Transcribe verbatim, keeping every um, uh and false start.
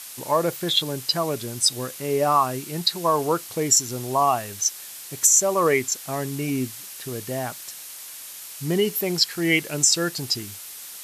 Artificial intelligence, or A I, into our workplaces and lives accelerates our need to adapt. Many things create uncertainty.